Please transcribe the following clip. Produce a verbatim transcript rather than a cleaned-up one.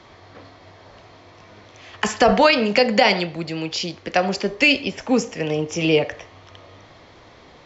А с тобой никогда не будем учить, потому что ты искусственный интеллект.